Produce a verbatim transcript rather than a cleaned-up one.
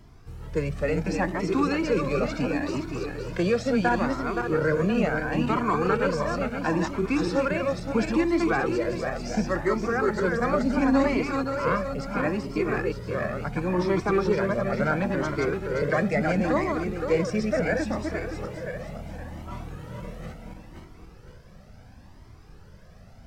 de diferentes actitudes e ideologías, que yo sentaba y reunía en torno a una mesa a discutir sobre cuestiones varias. Sí, porque un programa, lo que estamos diciendo es, ah, es que era de izquierda, de izquierda. Aquí como solo estamos llegando, perdóname, pero es que el planteamiento en sí es perverso.